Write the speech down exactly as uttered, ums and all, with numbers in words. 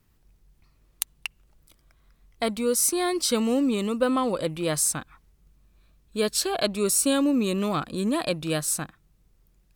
Aduosia nkyɛmu mmienu bɛma wo aduasa. Yɛkyɛ aduosia mu mmienu a, yɛnya aduasa.